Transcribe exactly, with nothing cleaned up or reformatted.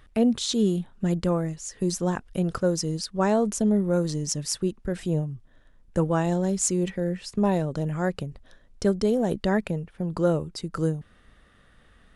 And she, my Doris, whose lap encloses wild summer roses of sweet perfume, the while I sued her, smiled and hearkened, till daylight darkened from glow to gloom.